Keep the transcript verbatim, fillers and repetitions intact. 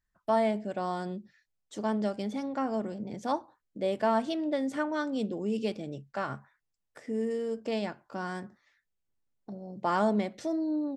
나의 그런 주관적인 생각으로 인해서 내가 힘든 상황이 놓이게 되니까 그게 약간 어 마음에 품